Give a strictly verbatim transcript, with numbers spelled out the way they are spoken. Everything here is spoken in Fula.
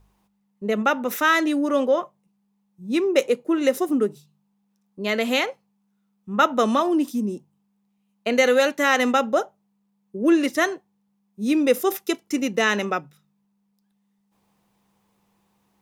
nde mbabba faandi wuro ngo yimɓe e kulle fof ndogi ñande heen mbabba mawnikini e nder weltaare mbabba wulli tan yimɓe fof keɓtini daane mbabba